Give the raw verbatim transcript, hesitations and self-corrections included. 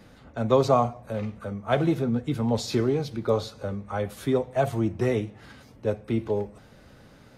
And those are, um, um, I believe, even more serious, because um, I feel every day that people